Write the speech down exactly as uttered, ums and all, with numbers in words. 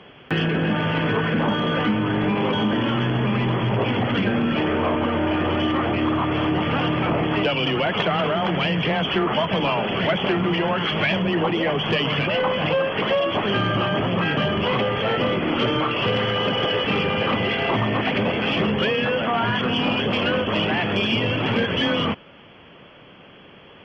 W X R L Lancaster, Buffalo, Western New York's family radio station. Well, I